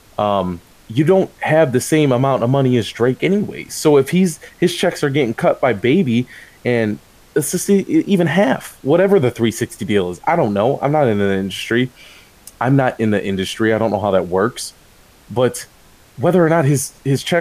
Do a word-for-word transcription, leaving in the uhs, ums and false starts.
um, you don't have the same amount of money as Drake anyway. So if he's his checks are getting cut by Baby, and it's just even half, whatever the three sixty deal is. I don't know. I'm not in the industry. I'm not in the industry. I don't know how that works. But whether or not his his check